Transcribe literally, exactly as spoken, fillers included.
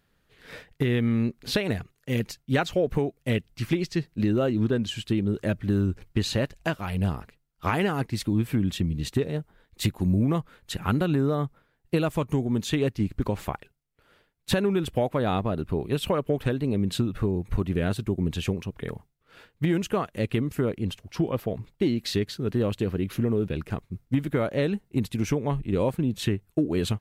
Øhm, sagen er, at jeg tror på, at de fleste ledere i uddannelsessystemet er blevet besat af regneark. Regneark, de skal udfylde til ministerier, til kommuner, til andre ledere, eller for at dokumentere, at de ikke begår fejl. Tag nu Niels Brock, hvor jeg arbejdede på. Jeg tror, jeg brugte halvdelen af min tid på, på diverse dokumentationsopgaver. Vi ønsker at gennemføre en strukturreform. Det er ikke sexet, og det er også derfor, det ikke fylder noget i valgkampen. Vi vil gøre alle institutioner i det offentlige til O S'er.